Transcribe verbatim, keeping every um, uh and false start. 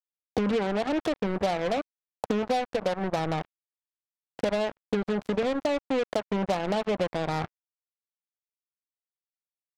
우리 오늘 함께 공부할래? 공부할 게 너무 많아. 그래, 요즘 집에 혼자 있으니까 공부 안 하게 되더라.